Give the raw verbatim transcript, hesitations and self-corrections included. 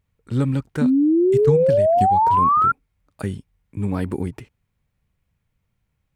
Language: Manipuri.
ꯂꯝꯂꯛꯇ ꯏꯇꯣꯝꯇ ꯂꯩꯕꯒꯤ ꯋꯥꯈꯜꯂꯣꯟ ꯑꯗꯨ ꯑꯩ ꯅꯨꯡꯉꯥꯏꯕ ꯑꯣꯏꯗꯦ꯫